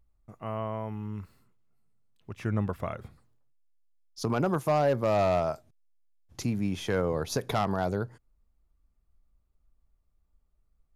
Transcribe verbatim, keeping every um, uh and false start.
Um, what's your number five? So my number five uh, T V show or sitcom rather